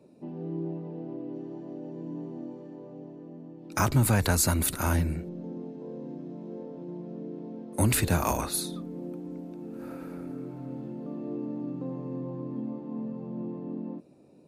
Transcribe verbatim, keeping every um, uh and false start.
Atme weiter sanft ein und wieder aus.